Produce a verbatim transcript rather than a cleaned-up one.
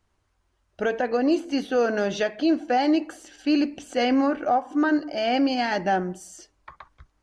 Protagonisti sono Joaquin Phoenix, Philip Seymour Hoffman e Amy Adams.